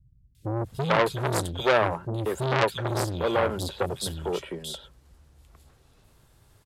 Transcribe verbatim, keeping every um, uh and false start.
South dwell, if not, a lone set of misfortunes.